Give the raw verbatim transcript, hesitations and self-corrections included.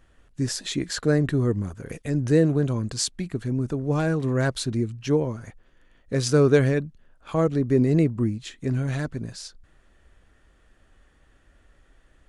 This she exclaimed to her mother, and then went on to speak of him with a wild rhapsody of joy, as though there had hardly been any breach in her happiness.